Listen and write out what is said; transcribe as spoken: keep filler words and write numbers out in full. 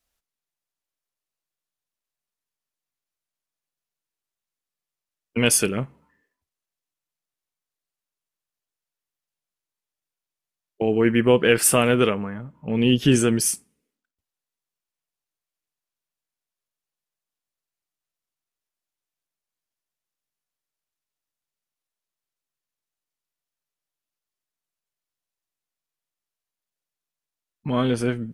Mesela. Cowboy Bebop efsanedir ama ya. Onu iyi ki izlemişsin. Maalesef